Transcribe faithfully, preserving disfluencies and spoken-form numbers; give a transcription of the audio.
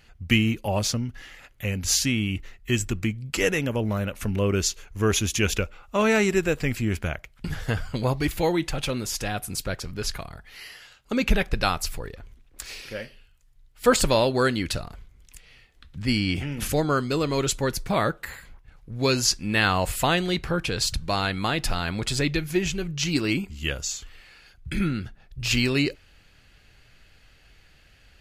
B, awesome, and C is the beginning of a lineup from Lotus versus just a, oh yeah, you did that thing a few years back. Well, before we touch on the stats and specs of this car, let me connect the dots for you. Okay. First of all, we're in Utah. The mm. former Miller Motorsports Park was now finally purchased by My Time, which is a division of Geely. Yes. Geely